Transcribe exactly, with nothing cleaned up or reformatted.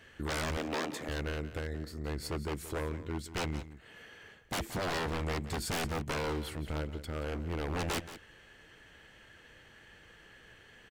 around in Montana and things, and they said they've flown, there's been, they've flown over and they've disabled those from time to time, you know, when they,